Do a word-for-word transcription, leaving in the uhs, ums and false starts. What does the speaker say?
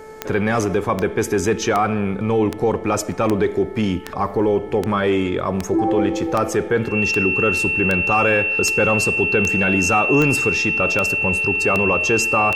Trenează de fapt de peste zece ani noul corp la Spitalul de Copii. Acolo tocmai am făcut o licitație pentru niște lucrări suplimentare. Sperăm să putem finaliza în sfârșit această construcție anul acesta.